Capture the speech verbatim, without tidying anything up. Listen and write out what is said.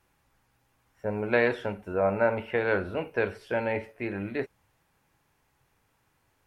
Temla-asent daɣen amek ara rzunt ar tsanayt tilellit.